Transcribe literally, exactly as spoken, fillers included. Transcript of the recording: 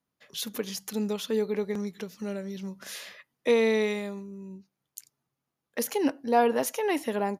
Súper estrondoso, yo creo que el micrófono ahora mismo. Em, es que no, la verdad es que no hice gran